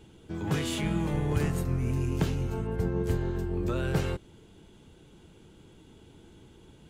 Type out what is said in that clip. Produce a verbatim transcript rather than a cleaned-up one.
Wish you were with me, but